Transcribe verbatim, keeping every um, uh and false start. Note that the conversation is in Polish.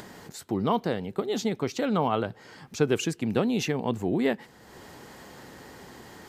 wspólnotę, niekoniecznie kościelną, ale przede wszystkim do niej się odwołuje.